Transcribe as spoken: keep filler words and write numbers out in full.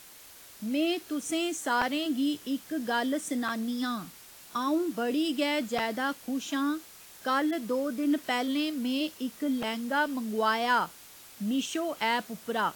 में तुसें सारें गी इक गल्ल सनान्नी आं, अ'ऊं बड़ी गै जैदा खुश आं। कल दो दिन पैह्लें में इक लैंह्गा मंगवाया मीशो ऐप उप्परा।